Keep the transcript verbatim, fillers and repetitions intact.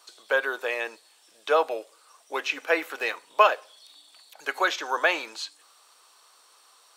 better than double what you pay for them. But the question remains,